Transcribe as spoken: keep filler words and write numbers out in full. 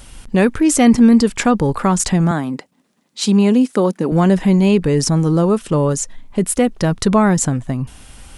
No presentiment of trouble crossed her mind. She merely thought that one of her neighbors on the lower floors had stepped up to borrow something.